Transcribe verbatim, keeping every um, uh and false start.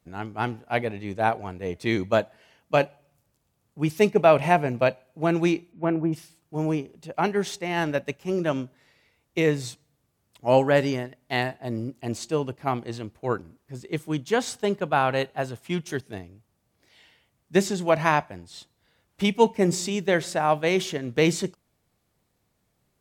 And I'm, I'm, I got to do that one day too. But, but we think about heaven. But when we, when we, when we to understand that the kingdom is already and, and, and still to come is important. Because if we just think about it as a future thing, this is what happens. People can see their salvation basically